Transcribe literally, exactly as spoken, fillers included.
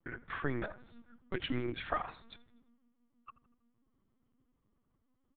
Primus, which means frost.